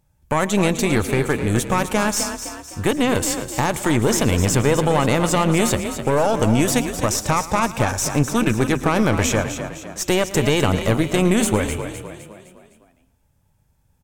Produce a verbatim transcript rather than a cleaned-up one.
Barging into your favorite news podcasts? Good news. Ad-free listening is available on Amazon Music, or all the music plus top podcasts included with your Prime membership. Stay up to date on everything newsworthy.